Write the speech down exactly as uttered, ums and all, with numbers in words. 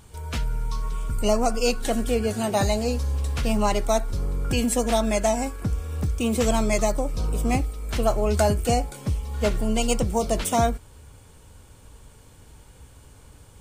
लगभग एक चमचे जितना डालेंगे। ये हमारे पास तीन सौ ग्राम मैदा है। तीन सौ ग्राम मैदा को इसमें थोड़ा ओल डाल के जब गूंदेंगे तो बहुत अच्छा